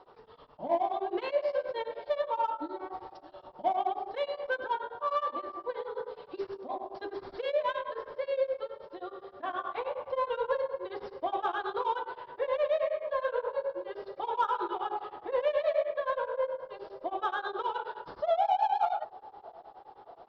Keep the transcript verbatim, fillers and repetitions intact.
All nations in him are blessed. All things are done by his will. He spoke to the sea and the sea stood still. Now ain't that a witness for my Lord? Ain't that a witness for my Lord? Ain't that a witness for my Lord?